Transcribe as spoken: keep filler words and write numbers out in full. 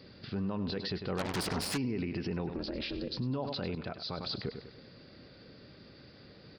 for non-executive directors and senior leaders in organizations. It's not aimed at cybersecurity.